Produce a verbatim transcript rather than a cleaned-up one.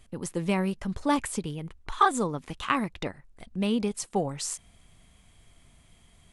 It was the very complexity and puzzle of the character that made its force.